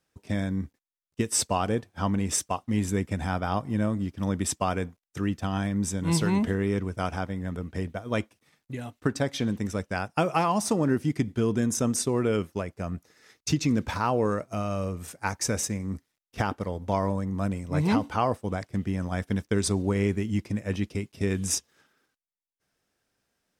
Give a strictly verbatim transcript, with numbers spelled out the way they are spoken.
can get spotted, how many spot me's they can have out. You know, you can only be spotted three times in a mm-hmm. certain period without having them paid back, like yeah. protection and things like that. I, I also wonder if you could build in some sort of like um, teaching the power of accessing capital, borrowing money, like mm-hmm. how powerful that can be in life. And if there's a way that you can educate kids